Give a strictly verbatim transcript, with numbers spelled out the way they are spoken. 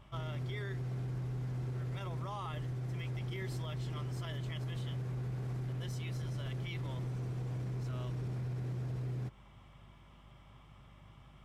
uh, gear or metal rod to make the gear selection on the side of the transmission, and this uses a cable. So